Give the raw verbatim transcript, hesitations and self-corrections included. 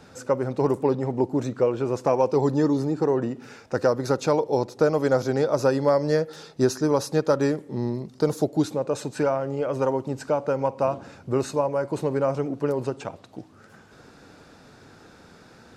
Dneska během toho dopoledního bloku říkal, že zastáváte hodně různých rolí, tak já bych začal od té novinařiny a zajímá mě, jestli vlastně tady ten fokus na ta sociální a zdravotnická témata byl s váma jako s novinářem úplně od začátku.